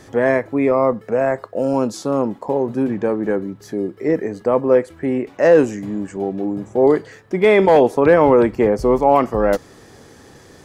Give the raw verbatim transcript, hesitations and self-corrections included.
Back, we are back on some Call of Duty W W two. It is double X P as usual moving forward. The game old, so they don't really care, so it's on forever.